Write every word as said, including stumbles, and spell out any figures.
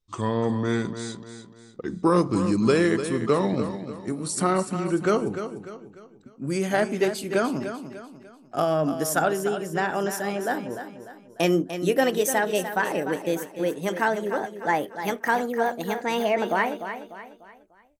comments. Like, brother, your legs were gone. It was time for you to go. We're happy that you're gone. Um, the Saudi League is not on the same level. And, and you're going to get Southgate fired with this, with him calling you up. Like, him calling you up and him playing Harry Maguire.